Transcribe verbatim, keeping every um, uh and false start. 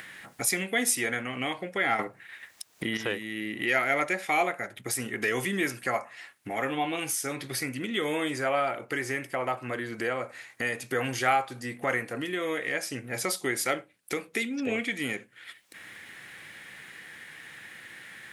Assim, eu não conhecia, né? Não, não acompanhava. E, e ela até fala, cara, tipo assim, daí eu vi mesmo que ela mora numa mansão, tipo assim, de milhões. Ela, o presente que ela dá pro marido dela é, tipo, é um jato de quarenta milhões. É assim, essas coisas, sabe? Então tem Sim. muito dinheiro.